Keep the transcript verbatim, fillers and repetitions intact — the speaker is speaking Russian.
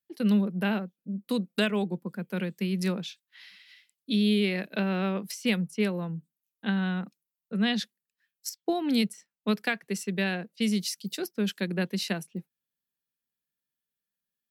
Это, ну вот, да, ту дорогу, по которой ты идешь. И э, всем телом, э, знаешь, вспомнить, вот как ты себя физически чувствуешь, когда ты счастлив.